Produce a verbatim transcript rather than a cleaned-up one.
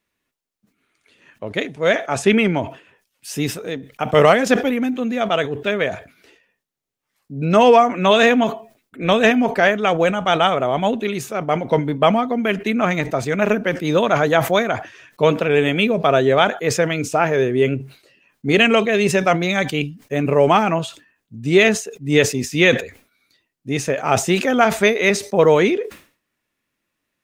Ok, pues así mismo. Si, eh, pero hagan ese experimento un día para que usted vea. No, va, no, dejemos, no dejemos caer la buena palabra. Vamos a utilizar, vamos, vamos a convertirnos en estaciones repetidoras allá afuera contra el enemigo para llevar ese mensaje de bien. Miren lo que dice también aquí en Romanos diez, diecisiete. Dice, así que la fe es por oír